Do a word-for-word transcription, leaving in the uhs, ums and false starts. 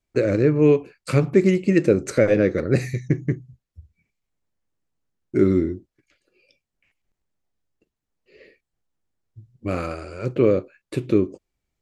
で、あれも完璧に切れたら使えないからね。うん。まあ、あとは、ちょっと